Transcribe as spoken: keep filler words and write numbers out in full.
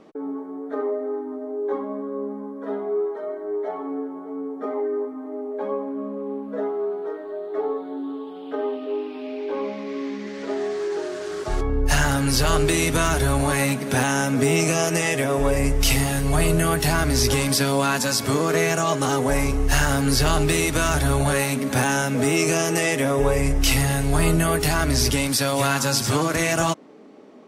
Zombie but awake, 밤비가 내려 wait. Can't wait, no time is a game, so I just put it all my way. I'm zombie but awake, 밤비가 내려 wait. Can't wait, no time is a game, so I just put it all